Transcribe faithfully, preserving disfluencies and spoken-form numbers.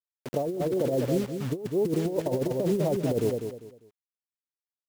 ಪ್ರಾಯೋಜಕರಾಗಿ ಜೋ ಅವರು ಸಹಿ ಹಾಕಿದರು.